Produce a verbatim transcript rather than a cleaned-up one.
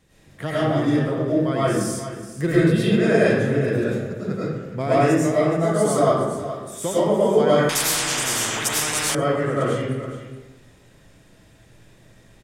Cada dia está um pouco mais grandinho, né? Mas está na calçada. Só para o vai. Vai para a gente.